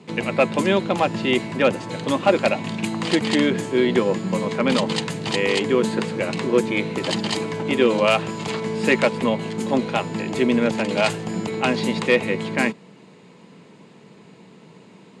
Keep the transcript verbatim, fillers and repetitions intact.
また富岡町ではですね、この春から救急医療のための医療施設が動き出しました。医療は生活の根幹、住民の皆さんが安心して帰還